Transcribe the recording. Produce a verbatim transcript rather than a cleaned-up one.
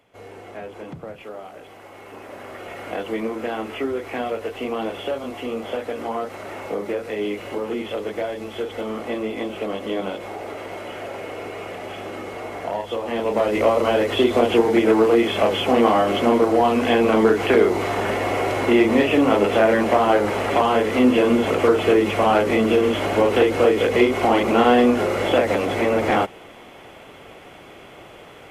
has been pressurized. As we move down through the count at the T-minus seventeen second mark, we'll get a release of the guidance system in the instrument unit. Also handled by the automatic sequencer will be the release of swing arms number one and number two. The ignition of the Saturn five five engines, the first stage five engines, will take place at eight point nine seconds in the count.